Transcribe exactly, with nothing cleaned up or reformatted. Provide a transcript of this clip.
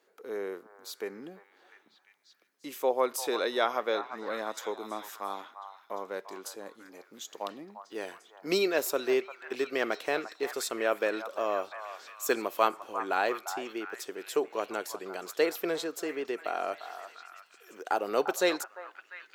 øh, spændende. I forhold til, at jeg har valgt nu, at jeg har trukket mig fra at være deltager i Nattens Dronning. Ja, min er så lidt, lidt mere markant, eftersom jeg har valgt at sælge mig frem på live-tv på T V to. Godt nok, så det er ikke engang statsfinansieret tv, det er bare, I don't know, betalt.